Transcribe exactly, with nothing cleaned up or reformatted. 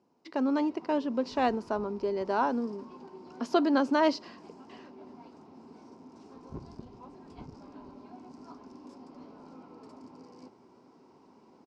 Но она не такая уже большая на самом деле, да. Ну, особенно, знаешь,